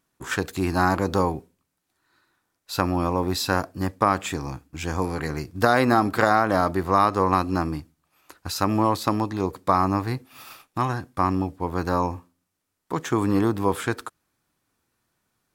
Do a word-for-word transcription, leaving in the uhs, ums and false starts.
všetkých národov. Samuelovi sa nepáčilo, že hovorili: daj nám kráľa, aby vládol nad nami. A Samuel sa modlil k Pánovi, ale Pán mu povedal: počúvni ľud vo všetkom.